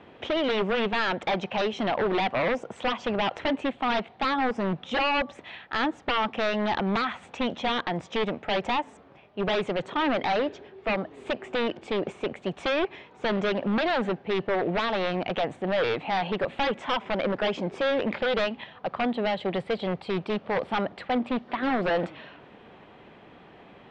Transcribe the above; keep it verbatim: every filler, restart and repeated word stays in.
Completely revamped education at all levels, slashing about twenty-five thousand jobs and sparking mass teacher and student protests. You raise the retirement age from sixty to sixty-two, sending millions of people rallying against the move. Uh, he got very tough on immigration too, including a controversial decision to deport some twenty thousand